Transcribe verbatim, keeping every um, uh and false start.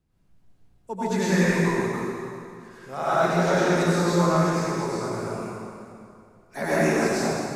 Obyčejný kluk. Rádi zažili, co jsou na vždycky poznamená. Nevěděli co.